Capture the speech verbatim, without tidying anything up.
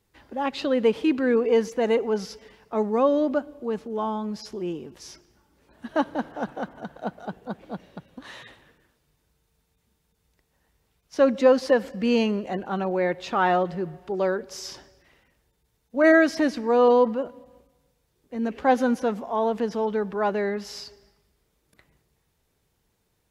But actually the Hebrew is that it was a robe with long sleeves. So Joseph, being an unaware child who blurts, wears his robe in the presence of all of his older brothers.